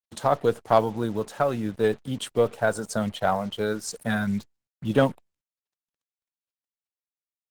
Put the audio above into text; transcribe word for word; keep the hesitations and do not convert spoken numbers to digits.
talk with probably will tell you that each book has its own challenges, and you don't